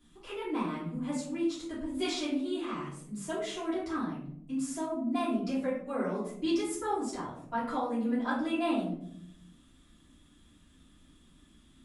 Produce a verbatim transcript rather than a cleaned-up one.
How can a man who has reached the position he has in so short a time, in so many different worlds, be disposed of by calling him an ugly name?